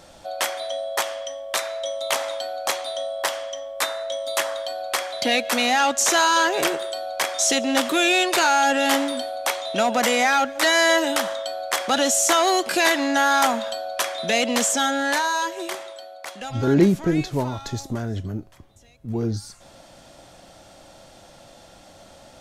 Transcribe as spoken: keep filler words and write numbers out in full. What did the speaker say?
Take me outside, sit in the green garden. Nobody out there, but it's okay now. Bathe in the sunlight. The leap into artist management was